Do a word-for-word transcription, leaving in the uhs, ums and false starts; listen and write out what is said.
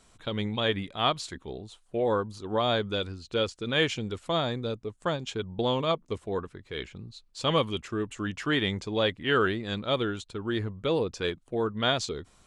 Coming mighty obstacles, Forbes arrived at his destination to find that the French had blown up the fortifications, some of the troops retreating to Lake Erie and others to rehabilitate Fort Massac.